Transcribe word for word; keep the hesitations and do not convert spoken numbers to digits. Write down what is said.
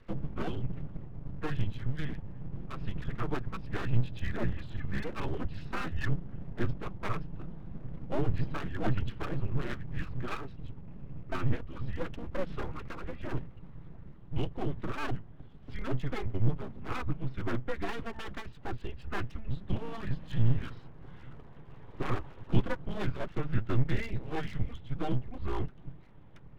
Ou a gente vê, assim que acabou de mastigar, a gente tira isso e vê aonde saiu esta pasta. Onde saiu, a gente faz um leve desgaste para reduzir a compressão naquela região. Do contrário, se não tiver incomodando nada, você vai pegar e vai marcar esse paciente daqui uns dois dias. Tá? Outra coisa, vai fazer também o ajuste da oclusão.